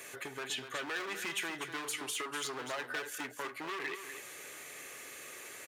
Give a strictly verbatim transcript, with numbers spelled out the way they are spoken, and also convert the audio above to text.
convention primarily featuring the builds from servers in the Minecraft theme park community.